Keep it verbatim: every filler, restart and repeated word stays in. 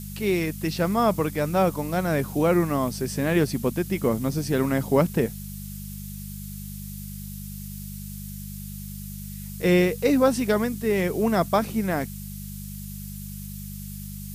Que te llamaba porque andaba con ganas de jugar unos escenarios hipotéticos. No sé si alguna vez jugaste. Eh, es básicamente una página